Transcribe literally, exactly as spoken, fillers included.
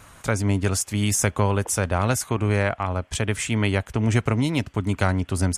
zemědělství se koalice dále shoduje, ale především jak to může proměnit podnikání tuzemských